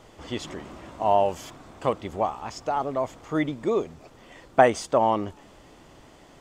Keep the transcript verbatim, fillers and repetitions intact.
history of Cote d'Ivoire started off pretty good, based on